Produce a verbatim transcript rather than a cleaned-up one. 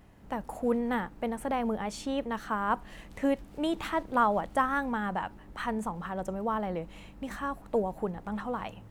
แต่คุณน่ะเป็นนักแสดงมืออาชีพนะครับคือนี่ถ้าเราอ่ะจ้างมาแบบพันสองพันเราจะไม่ว่าอะไรเลยนี่ค่าตัวคุณอ่ะตั้งเท่าไหร่